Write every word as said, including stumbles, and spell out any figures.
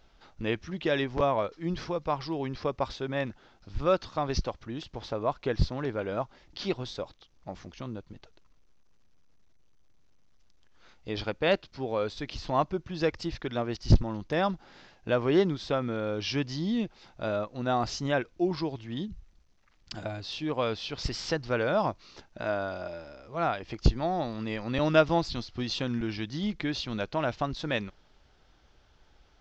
Vous n'avez plus qu'à aller voir une fois par jour, une fois par semaine votre Investor Plus pour savoir quelles sont les valeurs qui ressortent en fonction de notre méthode. Et je répète, pour ceux qui sont un peu plus actifs que de l'investissement long terme, là vous voyez, nous sommes jeudi, euh, on a un signal aujourd'hui euh, sur, euh, sur ces sept valeurs. Euh, voilà, effectivement, on est, on est en avance si on se positionne le jeudi que si on attend la fin de semaine.